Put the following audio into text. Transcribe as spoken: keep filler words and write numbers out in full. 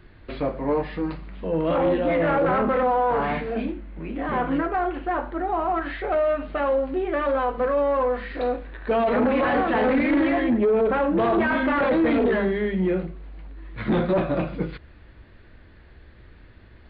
S'approche. Oh, oh mira la broche. Ah, sì? Oui, Carnaval s'approche, fa ouvrir la broche. Carnaval s'allugne, fa ouvrir la broche.